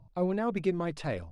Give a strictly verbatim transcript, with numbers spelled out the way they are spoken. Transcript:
I will now begin my tale.